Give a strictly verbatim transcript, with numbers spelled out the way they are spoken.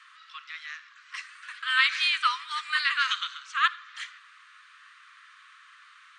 คนเยอะแยะอะไรพี่สองวงนั่นแหละค่ะชัด